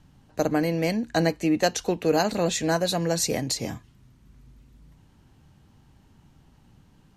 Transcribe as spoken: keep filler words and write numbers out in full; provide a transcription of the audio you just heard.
permanentment en activitats culturals relacionades amb la ciència.